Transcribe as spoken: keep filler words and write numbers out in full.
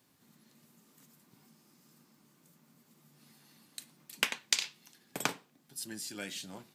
Put some insulation on.